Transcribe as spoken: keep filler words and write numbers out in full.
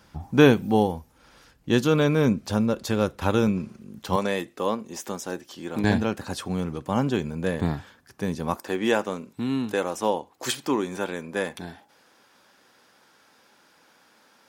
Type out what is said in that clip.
네, 뭐 예전에는 잔나, 제가 다른 전에 있던 이스턴 사이드킥이랑 네. 밴드할 때 같이 공연을 몇 번 한 적이 있는데 네. 그때는 이제 막 데뷔하던 음. 때라서 구십 도로 인사를 했는데 네.